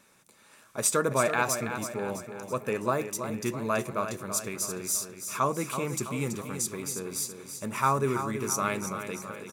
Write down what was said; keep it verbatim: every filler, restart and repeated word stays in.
I started by asking people what they liked and didn't like about different spaces, how they came to be in different spaces, and how they would redesign them if they could.